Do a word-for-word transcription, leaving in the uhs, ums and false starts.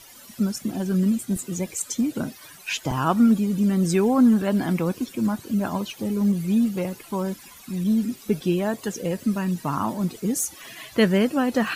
müssten also mindestens sechs Tiere sterben. Diese Dimensionen werden einem deutlich gemacht in der Ausstellung, wie wertvoll, wie begehrt das Elfenbein war und ist. Der weltweite